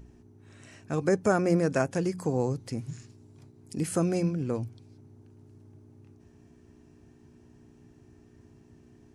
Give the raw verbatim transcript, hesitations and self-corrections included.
הרבה פעמים ידעת לקרוא אותי. לפעמים לא.